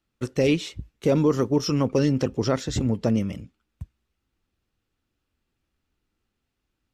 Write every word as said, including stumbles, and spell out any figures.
Adverteix que ambdós recursos no poden interposar-se simultàniament.